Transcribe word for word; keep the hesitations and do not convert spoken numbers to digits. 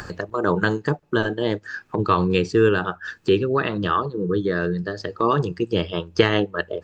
người ta bắt đầu nâng cấp lên đó em. Không còn ngày xưa là chỉ cái quán ăn nhỏ, nhưng mà bây giờ người ta sẽ có những cái nhà hàng chay mà đẹp